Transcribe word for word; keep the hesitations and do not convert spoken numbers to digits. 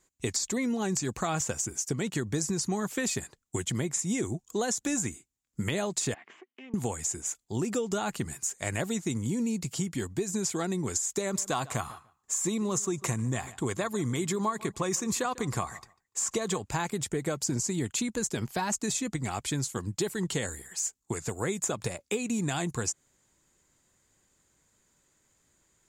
It streamlines your processes to make your business more efficient, which makes you less busy. Mail checks, invoices, legal documents, and everything you need to keep your business running with Stamps dot com. Seamlessly connect with every major marketplace and shopping cart. Schedule package pickups and see your cheapest and fastest shipping options from different carriers with rates up to eighty-nine percent.